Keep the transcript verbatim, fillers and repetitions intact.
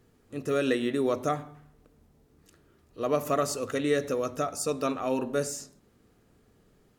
inta wala yiri wata laba faras oo kaliya wata soddon awr bas